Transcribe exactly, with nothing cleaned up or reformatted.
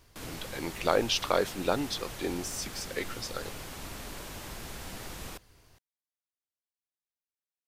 und einen kleinen Streifen Land auf den Six Acres ein.